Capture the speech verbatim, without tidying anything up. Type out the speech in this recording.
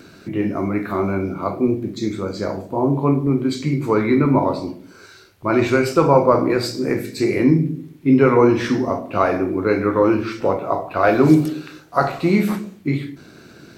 mit den Amerikanern hatten bzw. aufbauen konnten. Und das ging folgendermaßen. Meine Schwester war beim ersten F C N in der Rollschuhabteilung oder in der Rollsportabteilung aktiv. Ich